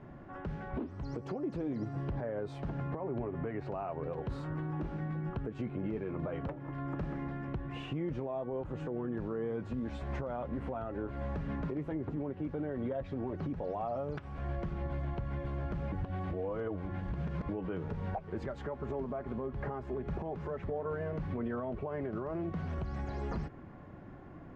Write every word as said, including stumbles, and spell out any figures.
The twenty-two has probably one of the biggest live wells that you can get in a Babel. Huge live well for storing your reds, your trout, your flounder, anything that you want to keep in there and you actually want to keep alive, boy, we'll do it. It's got scuppers on the back of the boat, constantly pump fresh water in when you're on plane and running.